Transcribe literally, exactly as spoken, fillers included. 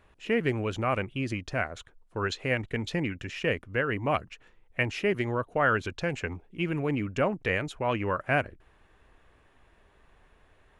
Shaving was not an easy task, for his hand continued to shake very much, and shaving requires attention even when you don't dance while you are at it.